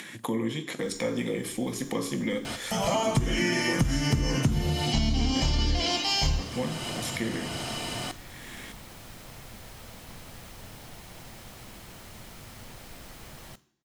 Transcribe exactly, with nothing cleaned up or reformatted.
écologique, c'est-à-dire qu'il faut si possible ouais, parce que